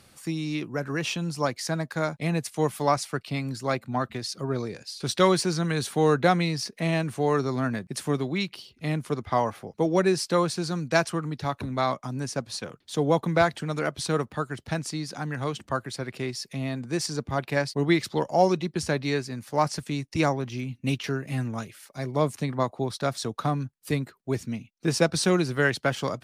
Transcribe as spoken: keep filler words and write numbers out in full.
the rhetoricians like Seneca, and it's for philosopher kings like Marcus Aurelius. So Stoicism is for dummies and for the learned. It's for the weak and for the powerful. But what is Stoicism? That's what we're going to be talking about on this episode. So welcome back to another episode of Parker's Pensies. I'm your host, Parker Settecase, and this is a podcast where we explore all the deepest ideas in philosophy, theology, nature, and life. I love thinking about cool stuff, so come think with me. This episode is a very special